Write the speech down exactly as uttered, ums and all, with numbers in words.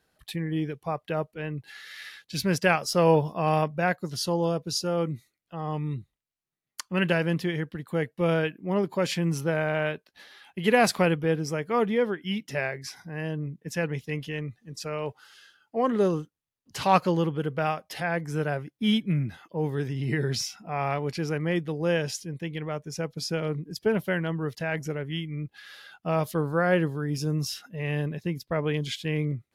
opportunity that popped up and just missed out. So uh, back with a solo episode. Um, I'm going to dive into it here pretty quick, but one of the questions that I get asked quite a bit is like, oh, do you ever eat tags? And it's had me thinking. And so I wanted to talk a little bit about tags that I've eaten over the years, uh, which as I made the list and thinking about this episode, it's been a fair number of tags that I've eaten uh, for a variety of reasons. And I think it's probably interesting